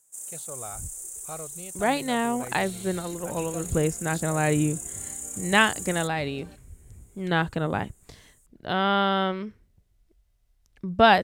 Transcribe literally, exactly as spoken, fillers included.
Right now, I've been a little all over the place. Not gonna lie to you. Not gonna lie to you. Not gonna lie. Um, but